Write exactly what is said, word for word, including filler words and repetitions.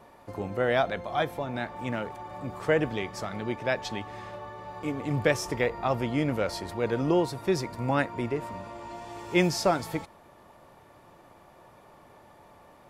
And very out there, but I find that, you know, incredibly exciting that we could actually in investigate other universes where the laws of physics might be different. In science fiction,